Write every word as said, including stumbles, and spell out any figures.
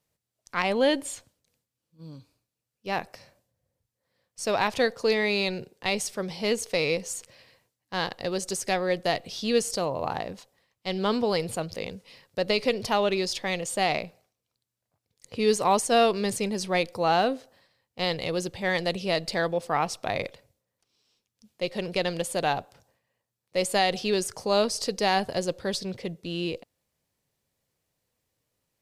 eyelids. Mm. Yuck. So after clearing ice from his face, uh, it was discovered that he was still alive and mumbling something, but they couldn't tell what he was trying to say. He was also missing his right glove, and it was apparent that he had terrible frostbite. They couldn't get him to sit up. They said he was close to death as a person could be.